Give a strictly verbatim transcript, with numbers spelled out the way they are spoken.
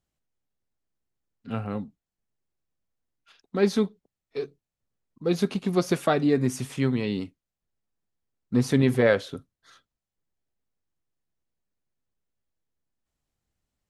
Aham. Mas o, eh, mas o que que você faria nesse filme aí? Nesse universo?